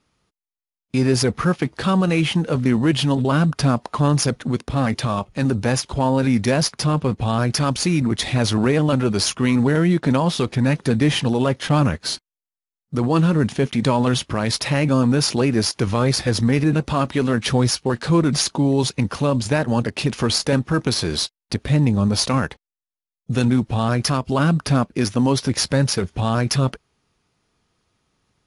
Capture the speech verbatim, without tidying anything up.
It is a perfect combination of the original laptop concept with PiTop and the best quality desktop of PiTop Seed, which has a rail under the screen where you can also connect additional electronics. The one hundred fifty dollars price tag on this latest device has made it a popular choice for coded schools and clubs that want a kit for STEM purposes, depending on the start. The new PiTop laptop is the most expensive PiTop